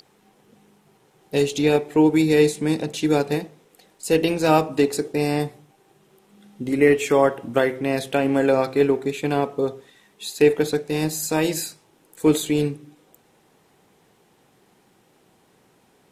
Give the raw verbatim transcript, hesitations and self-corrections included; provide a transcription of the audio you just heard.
H D R pro भी है इसमें, अच्छी बात है। सेटिंग्स आप देख सकते हैं, डिलेड शॉट, ब्राइटनेस, टाइमर लगा के लोकेशन आप सेव कर सकते हैं, साइज फुल स्क्रीन